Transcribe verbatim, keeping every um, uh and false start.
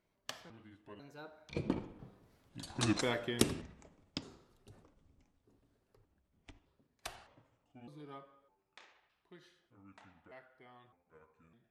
these buttons up. You put it back in. Close it up. Push everything back down. Back in.